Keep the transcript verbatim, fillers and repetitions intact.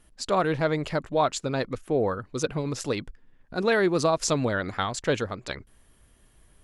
Stoddard, having kept watch the night before, was at home asleep, and Larry was off somewhere in the house treasure hunting.